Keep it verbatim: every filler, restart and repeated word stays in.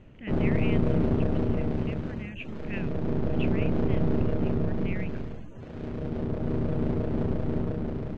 and their ancestors had supernatural power which raised them above the ordinary.